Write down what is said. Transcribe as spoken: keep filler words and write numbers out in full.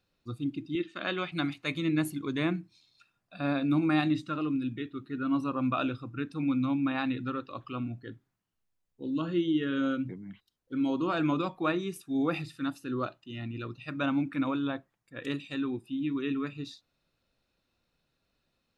موظفين كتير، فقالوا احنا محتاجين الناس القدام آه ان هم يعني يشتغلوا من البيت وكده، نظرا بقى لخبرتهم وان هم يعني يقدروا يتأقلموا وكده. والله آه جميل. الموضوع الموضوع كويس ووحش في نفس الوقت. يعني لو تحب انا ممكن اقول لك ايه الحلو فيه وايه الوحش.